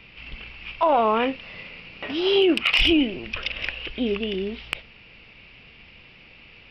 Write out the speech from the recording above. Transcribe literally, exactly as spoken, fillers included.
on YouTube. It is